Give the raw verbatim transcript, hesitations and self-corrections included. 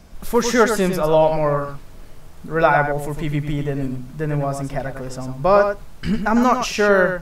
for sure seems a lot more reliable for PvP than than it was in Cataclysm, but I'm not sure